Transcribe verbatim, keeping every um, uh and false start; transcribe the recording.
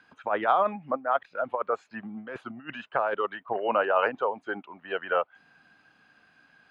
zwei Jahren. Man merkt einfach, dass die Messemüdigkeit oder die Corona-Jahre hinter uns sind und wir wieder